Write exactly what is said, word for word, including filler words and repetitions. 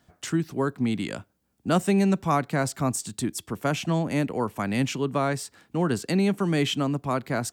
Truthwork Media. Nothing in the podcast constitutes professional and or financial advice, nor does any information on the podcast